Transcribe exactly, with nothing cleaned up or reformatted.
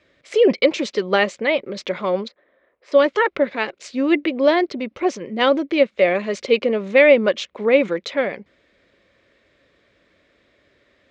Seemed interested last night, Mister Holmes, so I thought perhaps you would be glad to be present now that the affair has taken a very much graver turn.